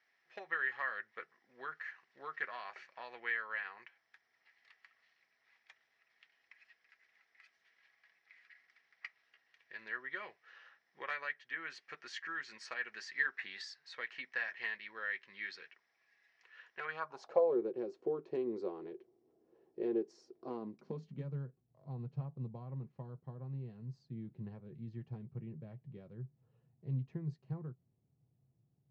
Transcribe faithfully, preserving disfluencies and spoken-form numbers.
pull very hard, but work, work it off all the way around. And there we go. What I like to do is put the screws inside of this earpiece, so I keep that handy where I can use it. Now we have this collar that has four tangs on it, and it's um, close together on the top and the bottom and far apart on the ends, so you can have an easier time putting it back together. And you turn this counter